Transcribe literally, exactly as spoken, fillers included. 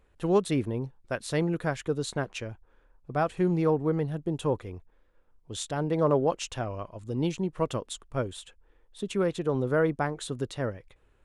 Towards evening, that same Lukashka the Snatcher, about whom the old women had been talking, was standing on a watchtower of the Nizhny Prototsk post, situated on the very banks of the Terek.